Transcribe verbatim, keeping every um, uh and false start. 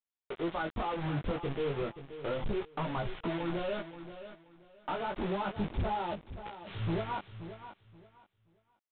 if I probably took a bit of a, a hit on my score there. I got to watch it top.